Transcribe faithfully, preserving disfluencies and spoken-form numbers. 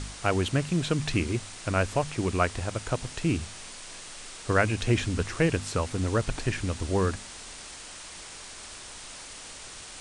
I was making some tea, and I thought you would like to have a cup of tea." Her agitation betrayed itself in the repetition of the word.